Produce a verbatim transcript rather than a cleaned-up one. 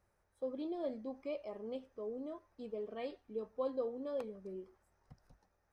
Sobrino del duque Ernesto I y del rey Leopoldo I de los belgas.